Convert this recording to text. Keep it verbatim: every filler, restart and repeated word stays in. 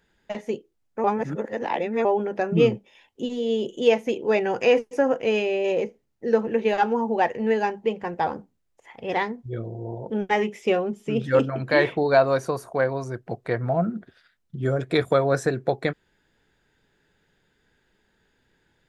así, roban esos dólares, me va uno Mm. también. Y, y así, bueno, esos eh, los, los llegamos a jugar, me, encan- me encantaban. O sea, eran Yo, una adicción, yo sí. nunca he jugado esos juegos de Pokémon. Yo el que juego es el Pokémon